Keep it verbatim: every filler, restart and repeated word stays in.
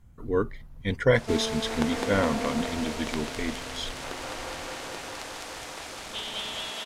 Artwork and track listings can be found on individual pages.